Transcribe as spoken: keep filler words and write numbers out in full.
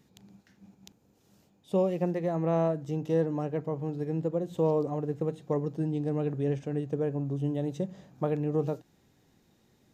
So এখান থেকে আমরা জিঙ্কের মার্কেট পারফরমেন্স দেখে নিতে পারি। সো আমরা দেখতে পাচ্ছি পরবর্তী দিন জিঙ্কের মার্কেট বিয়ার স্ট্রেন্ডে যেতে পারে, কারণ দুজন জানিয়েছে মার্কেট নিউট্রাল থাকতে